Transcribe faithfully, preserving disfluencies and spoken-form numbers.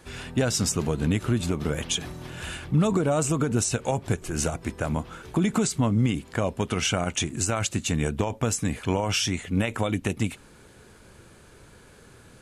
Ja sam Slobodan Nikolić, dobroveče. Mnogo je razloga da se opet zapitamo koliko smo mi kao potrošači zaštićeni od opasnih, loših, nekvalitetnih